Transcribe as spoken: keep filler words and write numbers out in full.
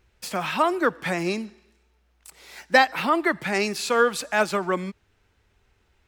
So hunger pain, that hunger pain serves as a reminder